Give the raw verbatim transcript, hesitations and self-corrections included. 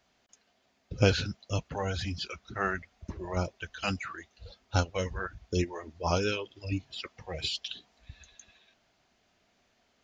Peasant uprisings occurred throughout the country, however they were violently suppressed.